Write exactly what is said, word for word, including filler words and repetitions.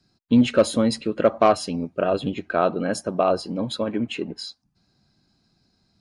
Indicações que ultrapassem o prazo indicado nesta base não são admitidas.